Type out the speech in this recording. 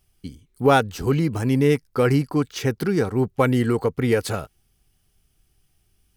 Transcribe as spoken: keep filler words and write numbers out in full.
वा झोली भनिने कढीको क्षेत्रीय रूप पनि लोकप्रिय छ।